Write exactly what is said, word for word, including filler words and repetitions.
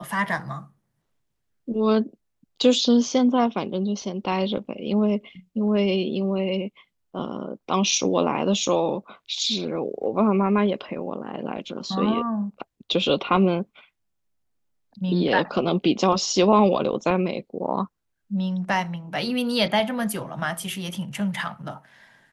发展吗？我就是现在反正就先待着呗，因为因为因为呃，当时我来的时候是我爸爸妈妈也陪我来来着，所以哦，就是他们明白。也可能比较希望我留在美国。明白明白，因为你也待这么久了嘛，其实也挺正常的。